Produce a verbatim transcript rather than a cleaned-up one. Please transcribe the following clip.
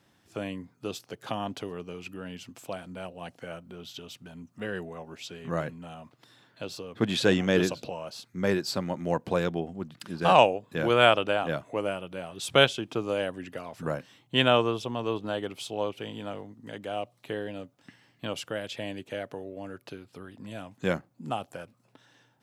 thing, this the contour of those greens flattened out like that has just been very well received. Right. And, um, as a, would you say you made it a plus? Made it somewhat more playable? Would, is that, oh, yeah. without a doubt. Yeah. Without a doubt, especially to the average golfer. Right. You know, there's some of those negative slopes. You know, a guy carrying a, you know, scratch handicap or one or two, three. You know. Yeah. Not that.